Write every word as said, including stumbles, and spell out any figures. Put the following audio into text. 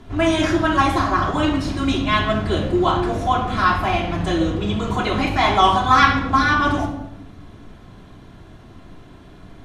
เมย์คือมันไร้สาระเว้ยมึงคิดดูดิงานวันเกิดกูอะทุกคนพาแฟนมาเจอมีมึงคนเดียวให้แฟนรอข้างล่างบ้ามาทุก